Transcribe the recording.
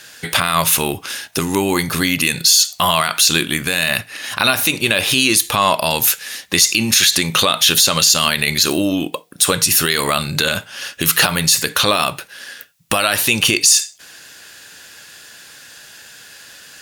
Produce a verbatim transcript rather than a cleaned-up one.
powerful. The raw ingredients are absolutely there. And I think, you know, he is part of this interesting clutch of summer signings, all twenty-three or under, who've come into the club. But I think it's